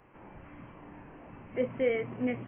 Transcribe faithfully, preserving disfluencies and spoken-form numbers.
This is Miss